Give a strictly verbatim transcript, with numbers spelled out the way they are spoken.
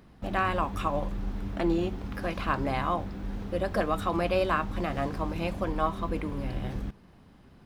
ไม่ได้หรอกเขาอันนี้เคยถามแล้วคือถ้าเกิดว่าเขาไม่ได้รับขนาดนั้นเขาไม่ให้คนนอกเข้าไปดูงาน